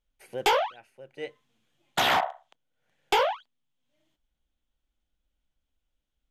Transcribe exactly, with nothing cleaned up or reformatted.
Flip it. I flipped it.